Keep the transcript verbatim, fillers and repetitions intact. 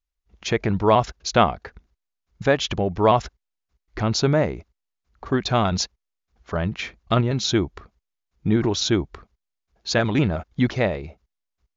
chicken broth, stock, vegetable broth, consommé, croutons, French onion soup, noodle soup, semolina, U K.